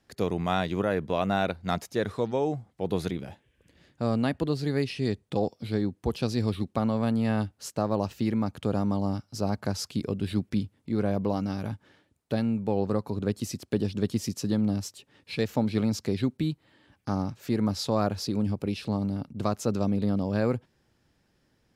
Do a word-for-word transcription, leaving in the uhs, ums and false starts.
ktorú má Juraj Blanár nad Terchovou, podozrivé? Najpodozrivejšie je to, že ju počas jeho županovania stávala firma, ktorá mala zákazky od župy Juraja Blanára. Ten bol v rokoch dvetisícpäť až dvetisícsedemnásť šéfom žilinskej župy a firma Soar si u neho prišla na dvadsaťdva miliónov eur.